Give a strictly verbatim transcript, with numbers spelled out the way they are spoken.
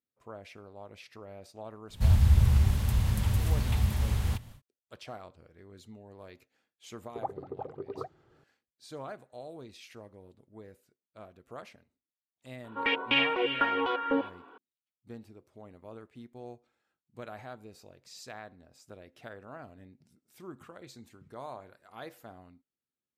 pressure, a lot of stress, a lot of responsibility. It wasn't like a childhood. It was more like survival in a lot of ways. So I've always struggled with uh, depression, and not, you know, like, been to the point of other people, but I have this like sadness that I carried around. And through Christ and through God, I found